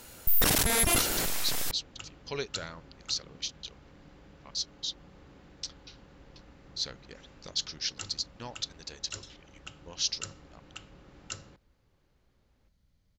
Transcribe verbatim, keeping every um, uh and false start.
If you pull it down, the acceleration's up. Vice versa. So yeah, that's crucial. That is not in the data book. You must remember that.